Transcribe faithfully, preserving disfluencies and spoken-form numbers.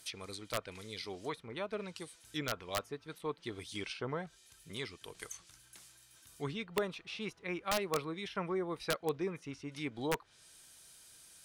кращими результатами, ніж у восьмиядерників, і на двадцять відсотків гіршими, ніж у топів. У Geekbench шість ей ай важливішим виявився один сі сі ді блок